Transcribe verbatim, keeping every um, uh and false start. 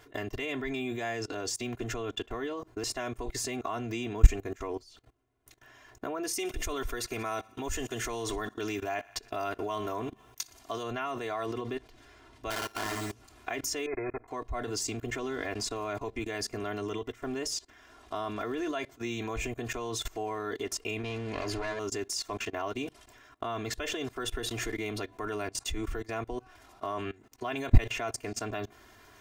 and today I'm bringing you guys a Steam controller tutorial, this time focusing on the motion controls. Now when the Steam controller first came out, motion controls weren't really that uh, well known, although now they are a little bit, but um, I'd say they're a core part of the Steam controller, and so I hope you guys can learn a little bit from this. Um, I really like the motion controls for its aiming as well as its functionality, um, especially in first-person shooter games like Borderlands two, for example. Um, lining up headshots can sometimes